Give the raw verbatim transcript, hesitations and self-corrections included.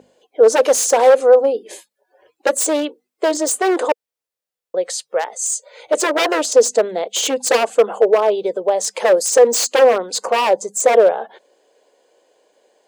It was like a sigh of relief. But see, there's this thing called Express. It's a weather system that shoots off from Hawaii to the west coast, sends storms, clouds, et cetera.